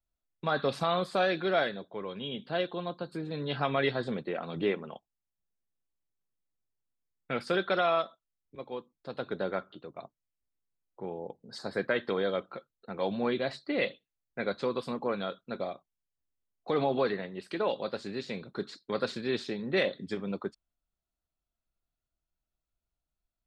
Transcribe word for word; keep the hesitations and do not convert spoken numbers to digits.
まあ、えっと、さんさいぐらいの頃に太鼓の達人にはまり始めて、あのゲームの。なんかそれから、まあ、こう、叩く打楽器とか、こう、させたいって親がか、なんか思い出して、なんかちょうどその頃には、なんか、これも覚えてないんですけど、私自身が口、私自身で自分の口